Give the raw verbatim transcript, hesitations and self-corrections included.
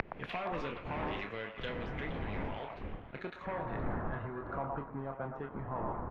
If I was at a party where there was drinking involved, I could call him and he would come pick me up and take me home.